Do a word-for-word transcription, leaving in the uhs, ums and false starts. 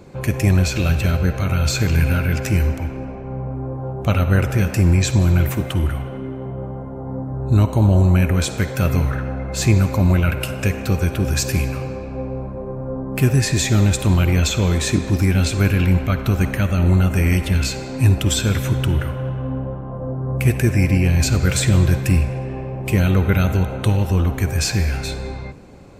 que tienes la llave para acelerar el tiempo, para verte a ti mismo en el futuro, no como un mero espectador, sino como el arquitecto de tu destino. ¿Qué decisiones tomarías hoy si pudieras ver el impacto de cada una de ellas en tu ser futuro? ¿Qué te diría esa versión de ti que ha logrado todo lo que deseas?